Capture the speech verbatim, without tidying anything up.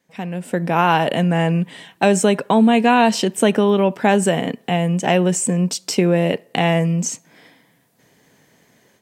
kind of forgot. And then I was like, oh my gosh, it's like a little present. And I listened to it, and